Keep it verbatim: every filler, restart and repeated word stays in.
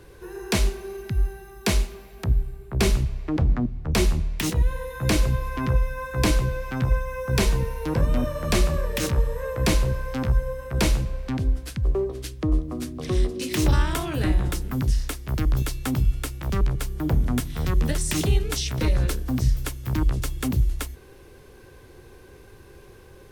Kind spielt.